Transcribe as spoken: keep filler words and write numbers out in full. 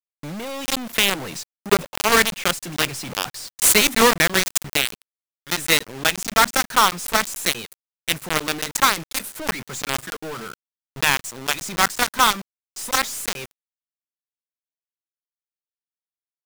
million families who have already trusted LegacyBox. Save your memories today. Visit LegacyBox.com slash save, and for a limited time, get forty percent off your order. That's LegacyBox.com slash save.